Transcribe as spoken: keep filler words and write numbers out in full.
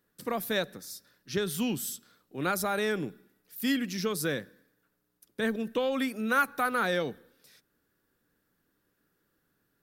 profetas, Jesus, o Nazareno, filho de José. Perguntou-lhe Natanael: